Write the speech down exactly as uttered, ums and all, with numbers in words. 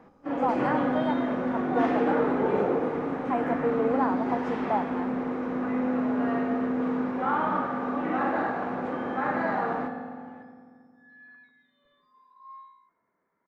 ก่อนหน้านี้ก็ยังทำตัวปกติดีใครจะไปรู้ล่ะว่าเขาคิดแบบนั้น